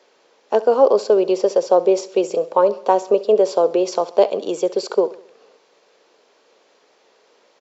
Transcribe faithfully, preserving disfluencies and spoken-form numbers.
Alcohol also reduces a sorbete's freezing point, thus making the sorbet softer and easier to scoop.